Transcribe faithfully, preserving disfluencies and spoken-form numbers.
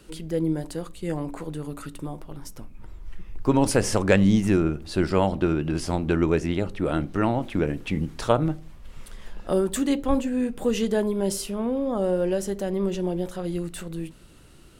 Équipe d'animateurs qui est en cours de recrutement pour l'instant. Comment ça s'organise, ce genre de, de centre de loisirs ? Tu as un plan, tu as une trame ? euh, Tout dépend du projet d'animation. Euh, là, cette année, moi, j'aimerais bien travailler autour du